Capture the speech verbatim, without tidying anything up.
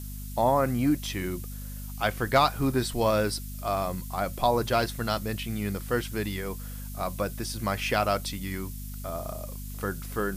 on YouTube. I forgot who this was. Um, I apologize for not mentioning you in the first video, uh, but this is my shout out to you uh, for for